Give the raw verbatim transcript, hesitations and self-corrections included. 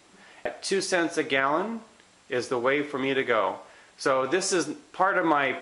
At two cents a gallon is the way for me to go. So this is part of my